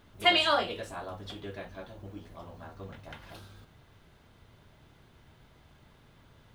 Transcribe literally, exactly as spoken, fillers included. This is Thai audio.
ใช่ไหมเอ่ยเอกสารเราเป็นชุดเดียวกันครับถ้าคุณผู้หญิงเอาลงมาก็เหมือนกันครับ